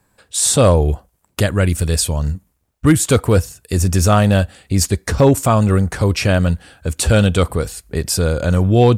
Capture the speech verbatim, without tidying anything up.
So, get ready for this one. Bruce Duckworth is a designer. He's the co-founder and co-chairman of Turner Duckworth. It's a, an award